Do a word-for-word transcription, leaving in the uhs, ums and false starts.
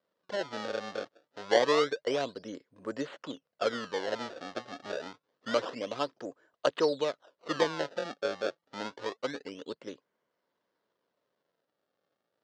ꯊꯥꯒꯤ ꯃꯔꯝꯗ ꯋꯥꯔꯣꯜ ꯑꯌꯥꯝꯕꯗꯤ ꯕꯨꯙꯤꯁꯀꯤ ꯑꯔꯤꯕ ꯋꯥꯔꯤꯁꯤꯡꯗꯒꯤ ꯂꯥꯛꯏ, ꯃꯁꯤꯅ ꯃꯍꯥꯛꯄꯨ ꯑꯆꯧꯕ ꯍꯤꯗꯟ ꯅꯦꯁꯟ ꯑꯣꯏꯕ ꯅꯤꯡꯊꯧ ꯑꯃ ꯑꯣꯏꯅ ꯎꯠꯂꯤ꯫